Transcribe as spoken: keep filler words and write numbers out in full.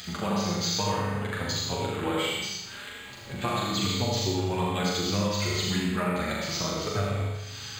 and quite so inspiring when it comes to public relations. In fact, it was responsible for one of the most disastrous rebranding exercises ever.